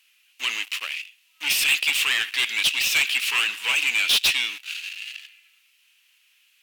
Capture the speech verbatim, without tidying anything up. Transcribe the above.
when we pray. We thank you for your goodness. We thank you for inviting us to